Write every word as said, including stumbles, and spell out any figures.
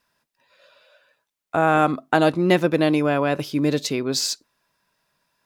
Um, and I'd never been anywhere where the humidity was